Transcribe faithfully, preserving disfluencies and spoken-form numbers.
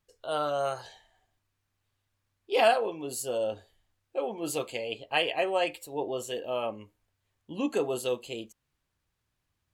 Uh, yeah, that one was, uh, that one was okay. I, I liked, what was it, um, Luca was okay.